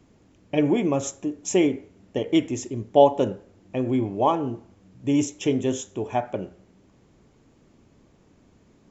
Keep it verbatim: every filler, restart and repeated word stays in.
And we must say that it is important and we want these changes to happen.